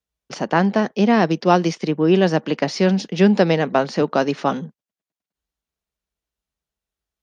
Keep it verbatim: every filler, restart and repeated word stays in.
Als setanta era habitual distribuir les aplicacions juntament amb el seu codi font.